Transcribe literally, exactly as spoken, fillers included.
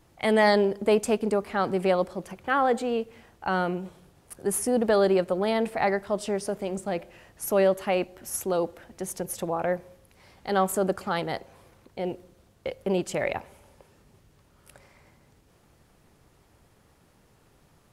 And then they take into account the available technology, um, the suitability of the land for agriculture, so things like soil type, slope, distance to water, and also the climate in, in each area.